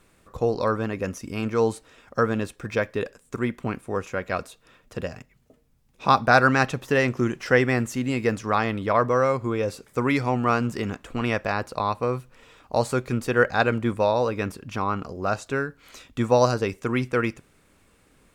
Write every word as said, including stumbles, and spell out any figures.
Cole Irvin against the Angels. Irvin is projected three point four strikeouts today. Hot batter matchups today include Trey Mancini against Ryan Yarbrough, who he has three home runs in twenty at-bats off of. Also consider Adam Duvall against John Lester. Duvall has a three thirty-three